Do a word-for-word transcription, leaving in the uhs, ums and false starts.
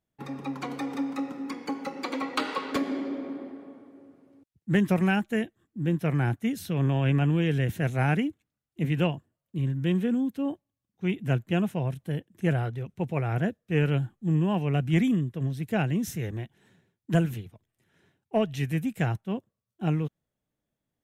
Bentornate, bentornati, sono Emanuele Ferrari e vi do il benvenuto qui dal pianoforte di Radio Popolare per un nuovo labirinto musicale insieme dal vivo. Oggi dedicato allo